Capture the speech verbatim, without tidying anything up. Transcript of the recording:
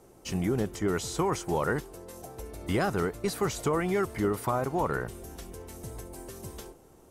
unit to your source water. The other is for storing your purified water.